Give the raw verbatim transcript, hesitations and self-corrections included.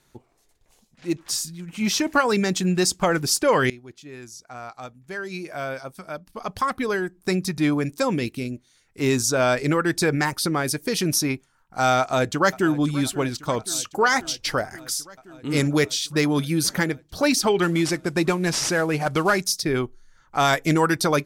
it's you should probably mention this part of the story, which is uh, a very uh, a, a popular thing to do in filmmaking. Is uh, in order to maximize efficiency, uh, a director uh, will director, use what is called director, scratch director, tracks, uh, director, in director, which they will use kind of placeholder music that they don't necessarily have the rights to, uh, in order to like